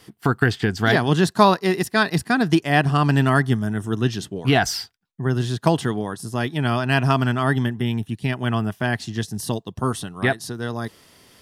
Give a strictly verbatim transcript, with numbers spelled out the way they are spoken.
for Christians, right? Yeah, we'll just call it, it's kind of, it's kind of the ad hominem argument of religious war. Yes. Religious culture wars. It's like, you know, an ad hominem argument being if you can't win on the facts, you just insult the person, right? Yep. So they're like,